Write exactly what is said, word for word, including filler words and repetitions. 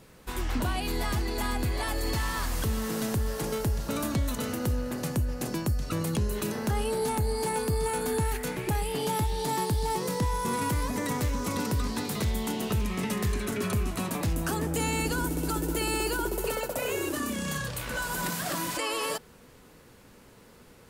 Baila la la la. Baila la la la. Baila la la la. Contigo, contigo, que viva el amor. Contigo.